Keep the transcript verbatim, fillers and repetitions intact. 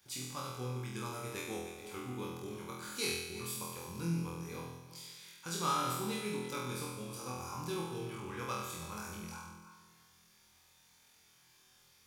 지급하는 보험금이 늘어나게 되고 결국은 보험료가 크게 오를 수밖에 없는 건데요. 하지만 손해율이 높다고 해서 보험사가 마음대로 보험료를 올려받을 수 있는 건 아닙니다.